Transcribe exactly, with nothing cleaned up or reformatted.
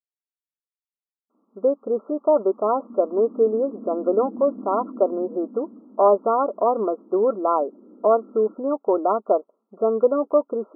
वे कृषि का विकास करने के लिए जंगलों को साफ करने हेतु औजार और मजदूर लाए और सूफियों को लाकर जंगलों को कृषि